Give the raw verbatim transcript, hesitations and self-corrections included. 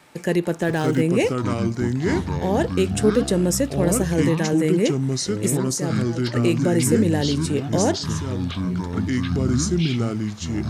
करी पत्ता डाल देंगे डाल देंगे और एक छोटे चम्मच से थोड़ा सा हल्दी डाल देंगे। इस एक बार इसे मिला लीजिए और एक बार इसे मिला लीजिए